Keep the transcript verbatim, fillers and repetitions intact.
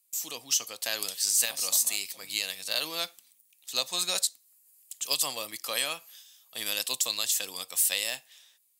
fura húsokat árulnak, ez a zebra steak, meg ilyeneket árulnak, és lapozgatsz, és ott van valami kaja, ami mellett ott van Nagyferónak a feje,